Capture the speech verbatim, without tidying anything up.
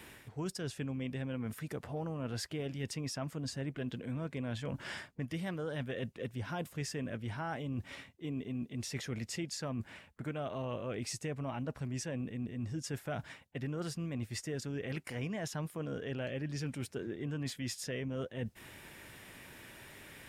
hovedstadsfænomen, det her med, at man frigør pornoen, og der sker alle de her ting i samfundet, særligt blandt den yngre generation. Men det her med, at, at, at vi har et frisind, at vi har en, en, en, en seksualitet, som begynder at, at eksistere på nogle andre præmisser end, end, end hidtil før, er det noget, der sådan manifesterer sig ud i alle grene af samfundet, eller er det ligesom du indledningsvis sagde med, at